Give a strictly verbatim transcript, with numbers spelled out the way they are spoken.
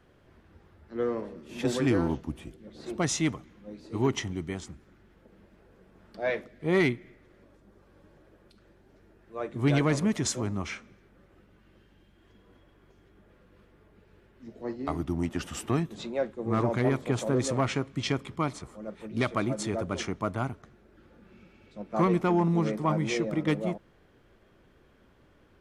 Счастливого пути. Спасибо. Вы очень любезны. Эй! Вы не возьмете свой нож? А вы думаете, что стоит? На рукоятке остались ваши отпечатки пальцев. Для полиции это большой подарок. Кроме того, он может вам еще пригодиться.